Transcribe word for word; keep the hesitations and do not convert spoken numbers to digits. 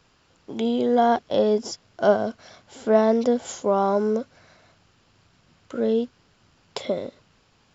Lila is a friend from Britain.